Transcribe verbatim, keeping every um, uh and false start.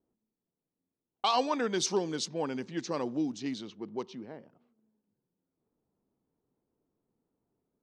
I wonder in this room this morning if you're trying to woo Jesus with what you have.